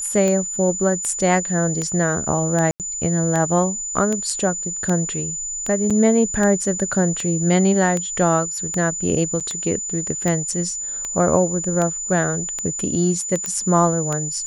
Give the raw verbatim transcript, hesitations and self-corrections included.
say a full-blood staghound is not all right in a level, unobstructed country. But in many parts of the country, many large dogs would not be able to get through the fences or over the rough ground with the ease that the smaller ones